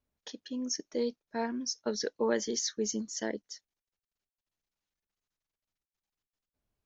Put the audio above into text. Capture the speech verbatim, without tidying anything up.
keeping the date palms of the oasis within sight.